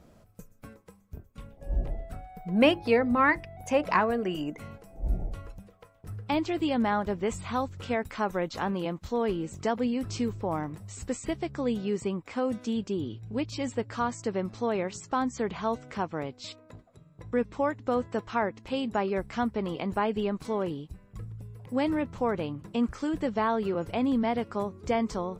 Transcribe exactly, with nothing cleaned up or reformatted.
Make your mark, take our lead. Enter the amount of this health care coverage on the employee's W two form, specifically using code D D, which is the cost of employer-sponsored health coverage. Report both the part paid by your company and by the employee. When reporting, include the value of any medical, dental,